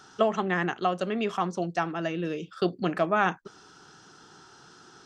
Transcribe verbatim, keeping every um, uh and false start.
โลกทำงานอะ เราจะไม่มีความทรงจำอะไรเลย คือเหมือนกับว่า